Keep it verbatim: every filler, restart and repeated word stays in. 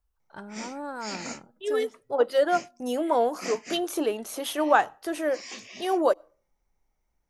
啊，因为就我觉得柠檬和冰淇淋其实晚就是因为我